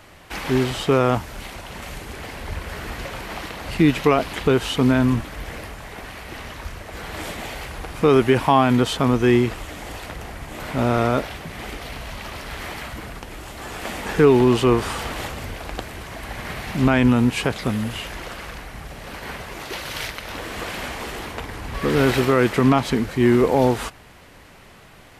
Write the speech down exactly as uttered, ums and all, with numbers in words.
There's uh, huge black cliffs, and then further behind are some of the uh, hills of mainland Shetlands. But there's a very dramatic view of